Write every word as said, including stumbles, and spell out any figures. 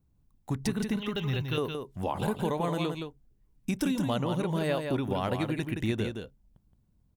കുറ്റകൃത്യങ്ങളുടെ നിരക്ക് വളരെ കുറവാണല്ലോ. ഇത്രയും മനോഹരമായ ഒരു വാടക വീട് കിട്ടിയത്